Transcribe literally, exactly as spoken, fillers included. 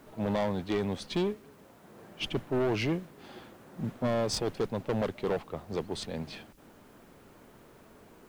комунални дейности ще положи съответната маркировка за бус ленти.